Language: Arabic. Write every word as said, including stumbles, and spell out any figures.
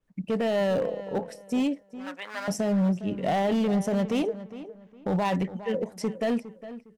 كده أختي ما بيننا مثلا يجي أقل من سنتين، وبعد كده أختي التالتة